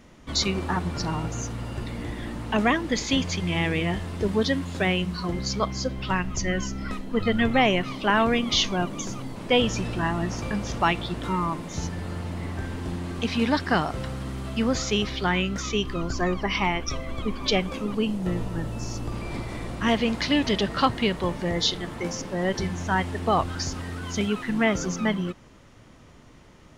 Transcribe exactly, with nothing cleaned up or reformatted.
two avatars. Around the seating area, the wooden frame holds lots of planters with an array of flowering shrubs, daisy flowers and spiky palms. If you look up, you will see flying seagulls overhead with gentle wing movements. I have included a copyable version of this bird inside the box, so you can res as many